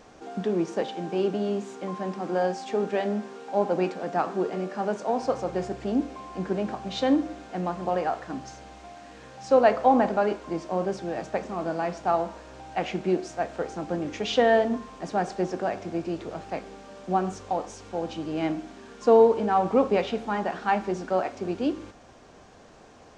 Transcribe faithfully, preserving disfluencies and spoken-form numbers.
do research in babies, infant toddlers, children, all the way to adulthood, and it covers all sorts of disciplines, including cognition and metabolic outcomes. So like all metabolic disorders, we expect some of the lifestyle attributes, like for example nutrition, as well as physical activity, to affect one's odds for G D M. So in our group, we actually find that high physical activity